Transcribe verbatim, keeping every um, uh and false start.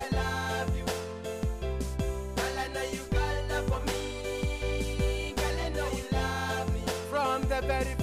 love you. Girl, I know you got love for me. Girl, I know you love me. From the very